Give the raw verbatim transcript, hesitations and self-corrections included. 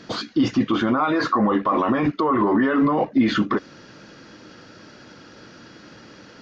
institucionales como el Parlamento, el Gobierno y su Presidencia.